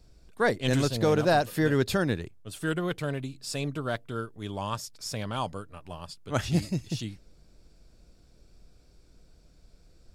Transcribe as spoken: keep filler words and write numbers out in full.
Great. And let's go to that, Fear to Eternity. It was Fear to Eternity, same director. We lost Sam Albert, not lost, but she... she